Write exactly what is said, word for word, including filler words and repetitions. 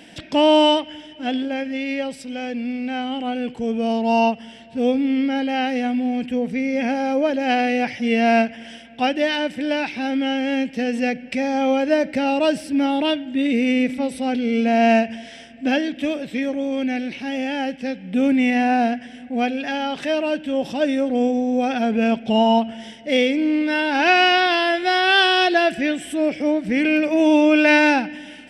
الذي يصلى النار الكبرى ثم لا يموت فيها ولا يحيا قد أفلح من تزكى وذكر اسم ربه فصلى بل تؤثرون الحياة الدنيا والآخرة خير وأبقى إن هذا لفي الصحف الأولى